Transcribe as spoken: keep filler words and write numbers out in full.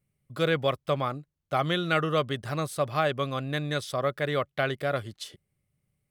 ଦୁର୍ଗରେ ବର୍ତ୍ତମାନ ତାମିଲନାଡୁର ବିଧାନସଭା ଏବଂ ଅନ୍ୟାନ୍ୟ ସରକାରୀ ଅଟ୍ଟାଳିକା ରହିଛି ।